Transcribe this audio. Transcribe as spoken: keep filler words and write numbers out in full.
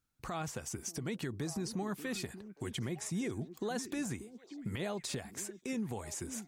Processes to make your business more efficient, which makes you less busy. Mail checks, invoices,